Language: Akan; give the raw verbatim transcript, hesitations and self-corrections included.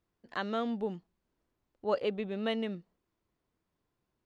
amambɔ mu wɔ Abibiman mu.